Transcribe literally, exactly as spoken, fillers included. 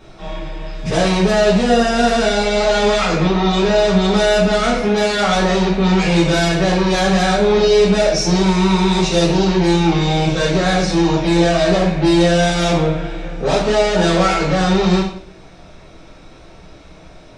فإذا جاء وعد أولاهما بعثنا عليكم عبادا لنا أولي بأس شديد فجاسوا خلال الديار وكان وعدا